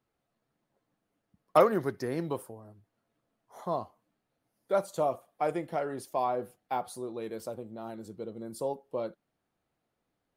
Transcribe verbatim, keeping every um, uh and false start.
I wouldn't even put Dame before him. Huh. That's tough. I think Kyrie's five, absolute latest. I think nine is a bit of an insult, but